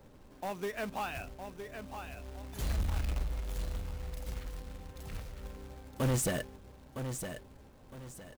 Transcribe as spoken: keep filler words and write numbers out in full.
of the Empire, of the Empire, of the Empire. What is that? What is that? What is that?